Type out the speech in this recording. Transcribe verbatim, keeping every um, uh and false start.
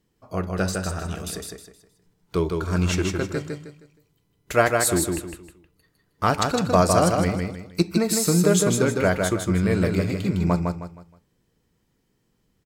और दस कहानियों से। तो कहानी शुरू करते हैं। Track suit. आजकल बाजार में इतने सुंदर सुंदर ट्रैक सूट मिलने लगे हैं कि मत मत